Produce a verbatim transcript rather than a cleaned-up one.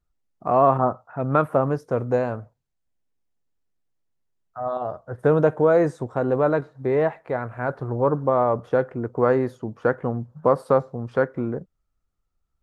اه ه- همام في امستردام. اه الفيلم ده كويس، وخلي بالك بيحكي عن حياة الغربة بشكل كويس وبشكل مبسط وبشكل.